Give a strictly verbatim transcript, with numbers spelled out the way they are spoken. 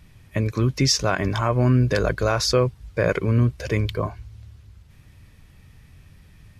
Englutis la enhavon de la glaso per unu trinko.